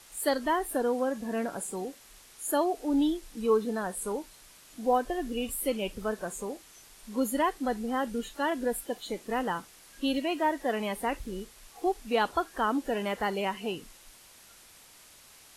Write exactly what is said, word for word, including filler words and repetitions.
सरदार सरोवर धरण असो, सौ उनी योजना असो, वॉटर ग्रिड्सचे नेटवर्क असो, गुजरातमधल्या दुष्काळग्रस्त क्षेत्राला हिरवेगार करण्यासाठी खूप व्यापक काम करण्यात आले आहे.